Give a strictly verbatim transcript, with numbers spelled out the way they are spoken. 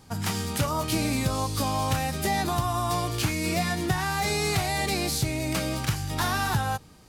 時を越えても消えない絵にし